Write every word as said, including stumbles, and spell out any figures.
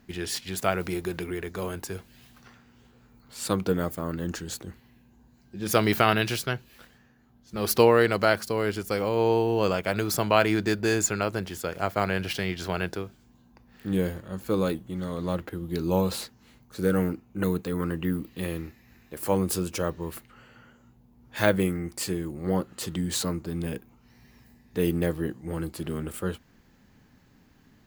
You just you just thought it'd be a good degree to go into. Something I found interesting. Just something you found interesting? There's no story, no backstory. It's just like, oh, like I knew somebody who did this or nothing. Just like I found it interesting. You just went into it. Yeah, I feel like, you know, a lot of people get lost because they don't know what they want to do, and they fall into the trap of having to want to do something that they never wanted to do in the first place.